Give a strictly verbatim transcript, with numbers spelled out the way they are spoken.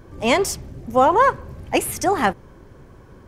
And voila, I still have